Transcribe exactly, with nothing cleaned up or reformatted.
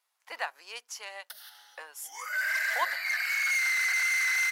Teda viete, od...